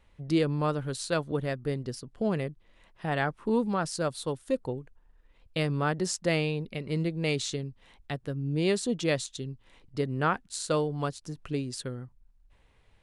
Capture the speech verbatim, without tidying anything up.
Dear mother herself would have been disappointed had I proved myself so fickle, and my disdain and indignation at the mere suggestion did not so much displease her.